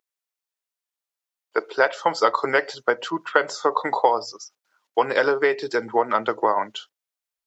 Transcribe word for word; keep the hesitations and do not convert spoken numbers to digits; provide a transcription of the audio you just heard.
The platforms are connected by two transfer concourses, one elevated and one underground.